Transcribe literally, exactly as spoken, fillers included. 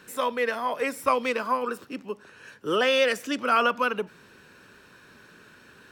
So many, it's so many homeless people laying and sleeping all up under the